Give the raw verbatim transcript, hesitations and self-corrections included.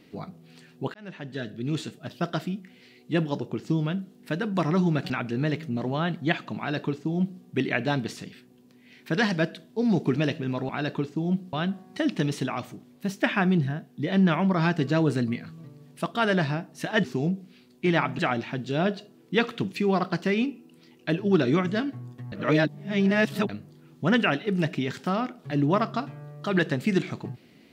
وكان الحجاج بن يوسف الثقفي يبغض كلثوما، فدبر له مكان عبد الملك بن مروان يحكم على كلثوم بالإعدام بالسيف. فذهبت أم كل ملك بن مروان على كلثوم تلتمس العفو، فاستحى منها لأن عمرها تجاوز المئة، فقال لها سأدثوم إلى عبد الحجاج يكتب في ورقتين الأولى يعدم ونجعل ابنك يختار الورقة قبل تنفيذ الحكم.